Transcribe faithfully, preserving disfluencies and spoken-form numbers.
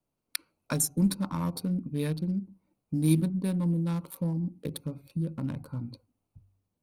Als Unterarten werden neben der Nominatform etwa vier anerkannt.